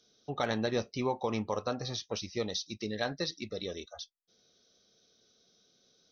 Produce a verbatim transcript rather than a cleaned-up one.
Un calendario activo con importantes exposiciones itinerantes y periódicas.